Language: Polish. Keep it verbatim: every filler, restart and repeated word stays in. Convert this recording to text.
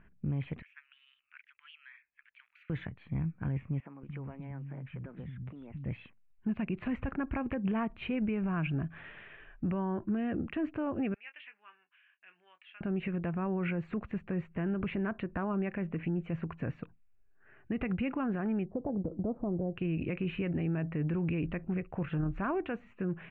My się czasami bardzo boimy nawet ją usłyszeć, nie? Ale jest niesamowicie uwalniająca, jak się dowiesz, kim jesteś. No tak, i co jest tak naprawdę dla ciebie ważne? Bo my często, nie wiem, ja też jak byłam młodsza, to mi się wydawało, że sukces to jest ten, no bo się naczytałam, jaka jest definicja sukcesu. No i tak biegłam za nim i co tak do, doszłam do jakiej, jakiejś jednej mety, drugiej i tak mówię, kurczę, no cały czas jestem